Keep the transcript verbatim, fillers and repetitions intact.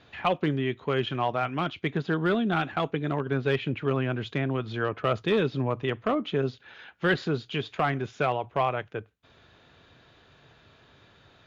helping the equation all that much, because they're really not helping an organization to really understand what Zero Trust is and what the approach is, versus just trying to sell a product that